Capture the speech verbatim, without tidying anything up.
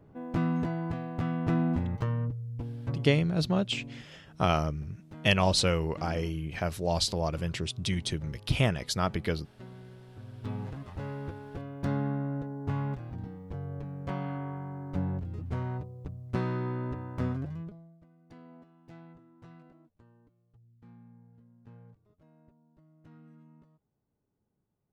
game as much. Um, and also I have lost a lot of interest due to mechanics, not because